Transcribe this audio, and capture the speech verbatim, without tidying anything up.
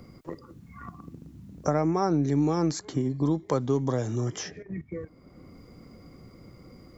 роман лиманский и группа добрая ночь